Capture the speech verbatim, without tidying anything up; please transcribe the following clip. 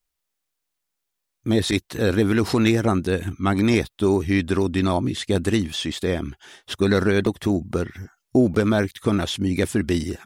Med sitt revolutionerande magneto-hydrodynamiska drivsystem skulle Röd oktober obemärkt kunna smyga förbi